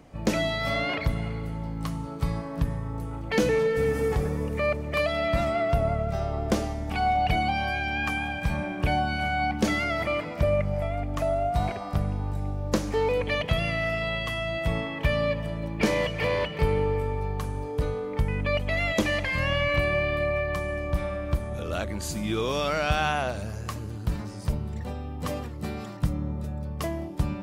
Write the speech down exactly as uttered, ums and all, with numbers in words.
I can see your eyes